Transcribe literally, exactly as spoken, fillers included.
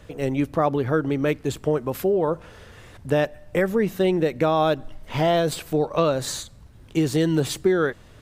And you've probably heard me make this point before, that everything that God has for us is in the Spirit.